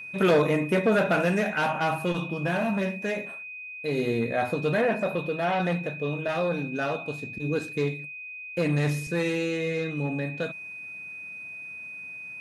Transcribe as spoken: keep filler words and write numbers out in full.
ejemplo, en tiempos de pandemia, a- afortunadamente, eh, afortunadamente, desafortunadamente, por un lado, el lado positivo es que en ese momento